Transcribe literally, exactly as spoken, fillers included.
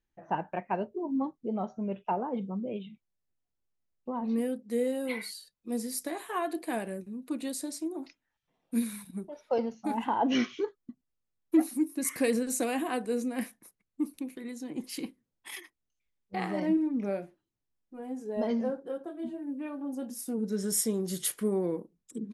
sabe, para cada turma. E o nosso número tá lá de bandeja. Tu acha? Meu Deus. Mas isso tá errado, cara. Não podia ser assim, não. As coisas são erradas. Muitas coisas são erradas, né? Infelizmente. Pois é. Caramba! Mas é, Mas eu, eu também já vivi alguns absurdos, assim, de tipo.